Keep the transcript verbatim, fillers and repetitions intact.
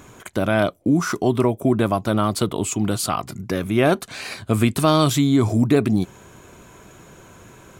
které už od roku devatenáct set osmdesát devět vytváří hudební